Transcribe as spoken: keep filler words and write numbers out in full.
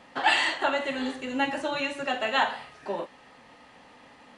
食べてるんですけど、なんかそういう姿がこう